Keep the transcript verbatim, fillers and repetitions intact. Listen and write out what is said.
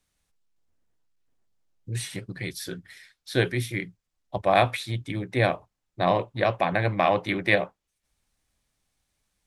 东西也不可以吃，所以必须我把它皮丢掉，然后也要把那个毛丢掉。